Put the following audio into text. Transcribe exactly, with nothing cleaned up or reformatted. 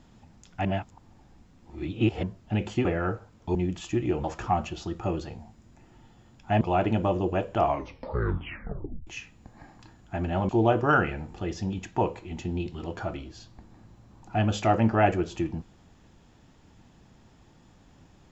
I we had an acute air nude studio self-consciously posing. I am gliding above the wet dog's pants. I'm an elementary librarian placing each book into neat little cubbies. I am a starving graduate student